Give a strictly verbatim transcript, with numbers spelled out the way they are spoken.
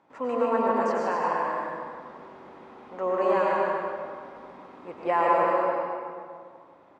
พรุ่งนี้เป็นวันหยุดราชการรู้หรือยังหยุดยาว